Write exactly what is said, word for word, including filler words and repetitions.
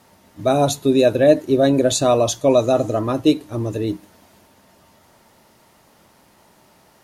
Va estudiar dret i va ingressar a l'Escola d'Art Dramàtic a Madrid.